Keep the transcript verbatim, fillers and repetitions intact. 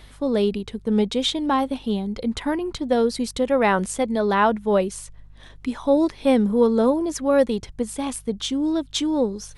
The beautiful lady took the magician by the hand, and turning to those who stood around, said in a loud voice, "Behold him who alone is worthy to possess the jewel of jewels.